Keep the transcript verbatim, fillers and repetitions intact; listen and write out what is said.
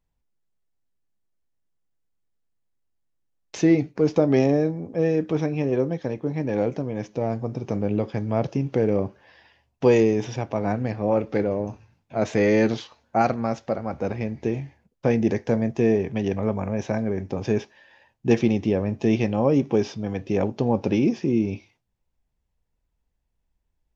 Sí, pues también, eh, pues a ingenieros mecánicos en general también estaban contratando en Lockheed Martin, pero pues, o sea, pagan mejor, pero hacer armas para matar gente, o sea, indirectamente me llenó la mano de sangre, entonces definitivamente dije no y pues me metí a automotriz y